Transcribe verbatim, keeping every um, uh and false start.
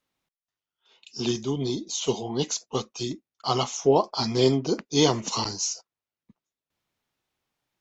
Les données seront exploitées à la fois en Inde et en France.